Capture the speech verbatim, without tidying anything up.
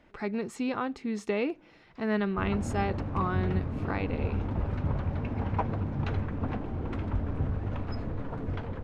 pregnancy on Tuesday, and then a mindset on Friday.